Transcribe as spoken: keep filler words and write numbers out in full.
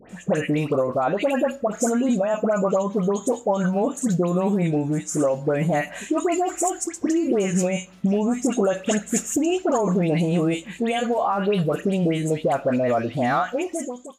तीन करोड़ का। लेकिन अगर पर्सनली मैं अपना बताऊँ तो दोस्तों ऑलमोस्ट दोनों ही मूवीज फ्लॉप गए हैं, क्योंकि अगर फर्स्ट थ्री डेज में मूवीज की कलेक्शन सिक्सटीन करोड़ भी नहीं हुई तो यार वो आगे वर्किंग डेज में क्या करने वाली है। हाँ, एक दोस्तों